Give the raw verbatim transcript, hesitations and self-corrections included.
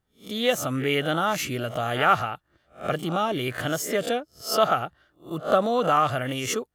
राष्ट्रियसंवेदनाशीलतायाः प्रतिमालेखनस्य च सः उत्तमोदाहरणेषु